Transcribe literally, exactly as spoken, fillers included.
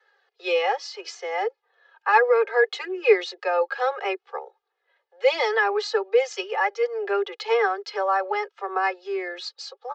"Yes," he said. "I wrote her two years ago come April. Then I was so busy I didn't go to town till I went for my year's supply."